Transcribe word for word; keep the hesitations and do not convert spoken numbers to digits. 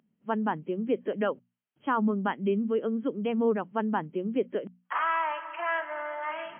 Văn bản tiếng Việt tự động. Chào mừng bạn đến với ứng dụng demo đọc văn bản tiếng Việt tự động.